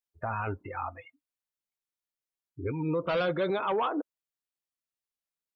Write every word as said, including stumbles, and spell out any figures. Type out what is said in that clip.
Dahil ti amin. Ngam no talaga nga awan.